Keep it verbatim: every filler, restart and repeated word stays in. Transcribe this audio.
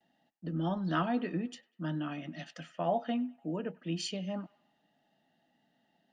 De man naaide út, mar nei in efterfolging koe de plysje him oan.